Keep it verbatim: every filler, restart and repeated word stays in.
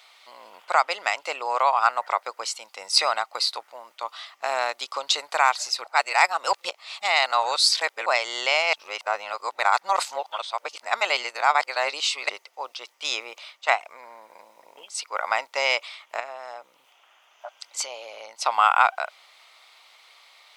mh, probabilmente loro hanno proprio questa intenzione a questo punto, eh, di concentrarsi sul qua di raga e nostre quelle cittadino che operato non lo so perché a me le dava che riuscire oggettivi, cioè mh, sicuramente eh, se insomma